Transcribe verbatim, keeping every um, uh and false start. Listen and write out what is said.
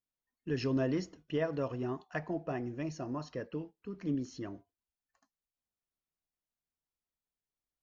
Le journaliste Pierre Dorian accompagne Vincent Moscato toute l'émission.